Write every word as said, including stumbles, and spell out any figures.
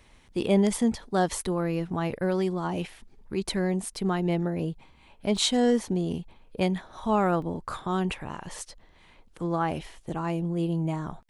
The innocent love story of my early life returns to my memory and shows me in horrible contrast the life that I am leading now.